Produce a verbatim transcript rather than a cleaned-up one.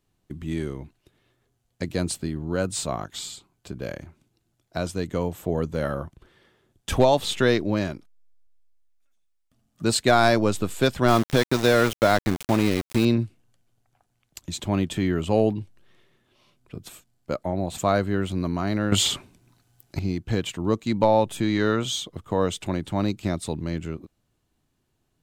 debut against the Red Sox today as they go for their twelfth straight win. This guy was the fifth round pick of theirs back in twenty eighteen. He's twenty-two years old. That's almost five years in the minors. He pitched rookie ball two years. Of course, twenty twenty canceled major